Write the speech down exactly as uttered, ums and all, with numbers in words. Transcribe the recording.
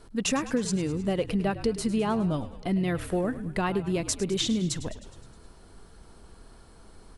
The trackers knew that it conducted to the Alamo, and therefore guided the expedition into it.